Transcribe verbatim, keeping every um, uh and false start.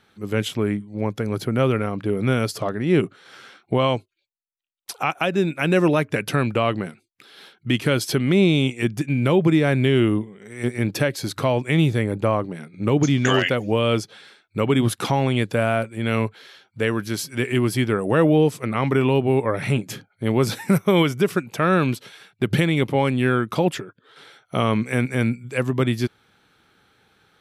Eventually, one thing led to another. Now I'm doing this, talking to you. Well, I, I didn't. I never liked that term dogman because to me, it didn't, nobody I knew in, in Texas called anything a dogman. Nobody knew right. what that was. Nobody was calling it that. You know, they were just. It was either a werewolf, an hombre lobo, or a haint. It was. It was different terms depending upon your culture, um, and and everybody just.